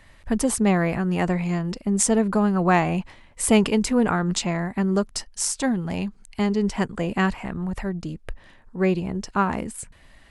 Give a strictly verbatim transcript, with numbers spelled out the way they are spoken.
Princess Mary, on the other hand, instead of going away, sank into an armchair and looked sternly and intently at him with her deep, radiant eyes.